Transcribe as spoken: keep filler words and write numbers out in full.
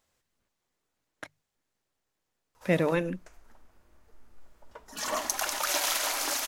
Pero bueno.